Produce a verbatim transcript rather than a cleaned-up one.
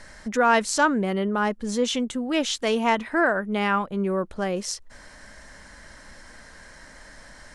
drive some men in my position to wish they had her now in your place.